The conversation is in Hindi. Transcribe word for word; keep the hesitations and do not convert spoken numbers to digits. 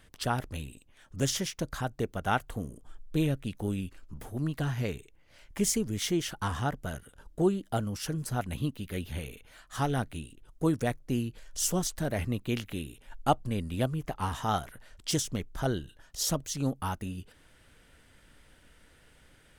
चार में विशिष्ट खाद्य पदार्थों पेय की कोई भूमिका है। किसी विशेष आहार पर कोई अनुशंसा नहीं की गई है। हालांकि कोई व्यक्ति स्वस्थ रहने के लिए अपने नियमित आहार जिसमें फल, सब्जियों आदि